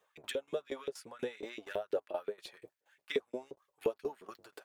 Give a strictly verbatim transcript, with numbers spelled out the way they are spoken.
જન્મદિવસ મને એ યાદ અપાવે છે કે હું વધુ વૃદ્ધ